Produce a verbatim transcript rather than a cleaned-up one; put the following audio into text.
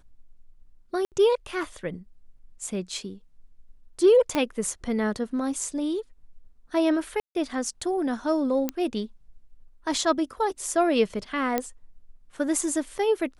"My dear Catherine," said she, "do you take this pin out of my sleeve? I am afraid it has torn a hole already. I shall be quite sorry if it has, for this is a favourite